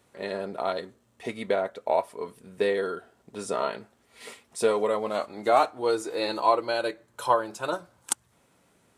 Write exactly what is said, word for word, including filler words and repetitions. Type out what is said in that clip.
and I piggybacked off of their design. So what I went out and got was an automatic car antenna.